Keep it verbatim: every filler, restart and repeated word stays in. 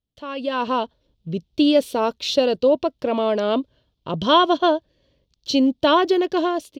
संस्थायाः वित्तीयसाक्षरतोपक्रमाणाम् अभावः चिन्ताजनकः अस्ति।